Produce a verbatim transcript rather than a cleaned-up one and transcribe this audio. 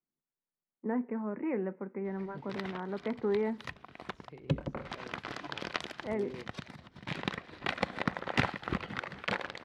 No, es que es horrible porque yo no me acuerdo nada de lo que estudié. Sí, exactamente. El, Eh,